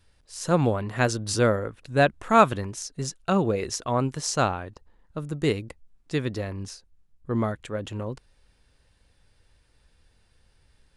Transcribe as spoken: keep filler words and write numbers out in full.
Someone has observed that Providence is always on the side of the big dividends, remarked Reginald.